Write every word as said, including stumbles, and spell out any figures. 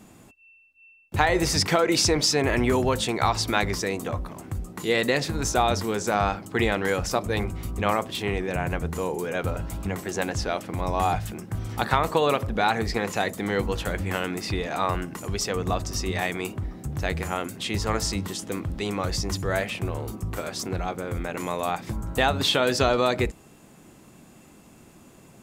Hey, this is Cody Simpson and you're watching us magazine dot com. Yeah, Dancing with the Stars was uh, pretty unreal. Something, you know, an opportunity that I never thought would ever, you know, present itself in my life. And I can't call it off the bat who's going to take the Mirrorball Trophy home this year. Um, obviously, I would love to see Amy take it home. She's honestly just the, the most inspirational person that I've ever met in my life. Now that the show's over, I get